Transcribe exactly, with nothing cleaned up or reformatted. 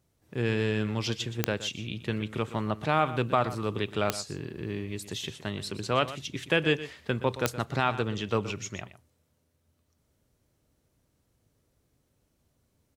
Yy, możecie wydać i, i ten mikrofon naprawdę bardzo dobrej klasy yy, jesteście w stanie sobie załatwić i wtedy ten podcast naprawdę będzie dobrze brzmiał.